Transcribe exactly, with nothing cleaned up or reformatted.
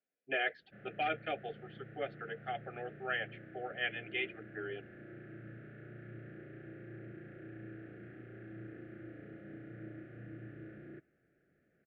Next, the five couples were sequestered at Copper North Ranch for an engagement period.